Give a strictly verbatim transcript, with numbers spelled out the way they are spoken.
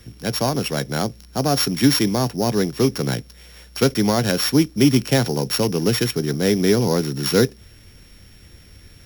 That's on us right now. How about some juicy, mouth-watering fruit tonight? Thrifty Mart has sweet, meaty cantaloupe so delicious with your main meal or as a dessert.